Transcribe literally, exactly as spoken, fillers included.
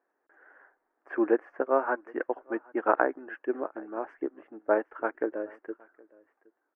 Zu letzterer hat sie auch mit ihrer eigenen Stimme einen maßgeblichen Beitrag geleistet.